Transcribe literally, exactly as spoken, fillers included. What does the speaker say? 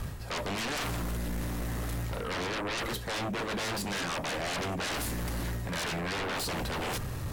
So let me know. The earlier work is paying dividends now by adding depth and adding real muscle tone.